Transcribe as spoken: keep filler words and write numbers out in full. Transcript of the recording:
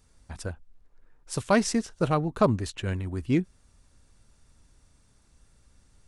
matter. Suffice it that I will come this journey with you.